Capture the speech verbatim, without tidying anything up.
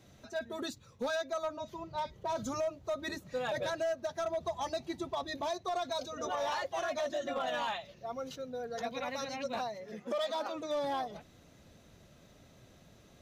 Tourist হয়ে গেল নতুন একটা ঝুলন্ত ব্রিজ, এখানে দেখার মতো অনেক কিছু পাবি ভাই। তোরা গাজল ডুবাই আয়, তোরা গাজল ডুবাই আয়, এমন সুন্দর জায়গা তোরা গাজল ডুবাই আয়।